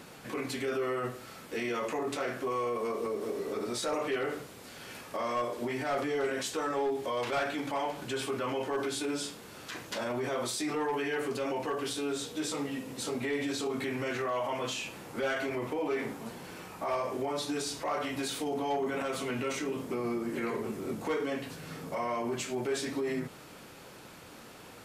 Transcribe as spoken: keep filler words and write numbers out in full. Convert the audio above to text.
putting together a uh, prototype uh, uh, setup here. Uh, we have here an external uh, vacuum pump just for demo purposes, and we have a sealer over here for demo purposes, just some some gauges so we can measure out how much vacuum we're pulling. Uh, once this project is full go, we're going to have some industrial uh, you know equipment uh, which will basically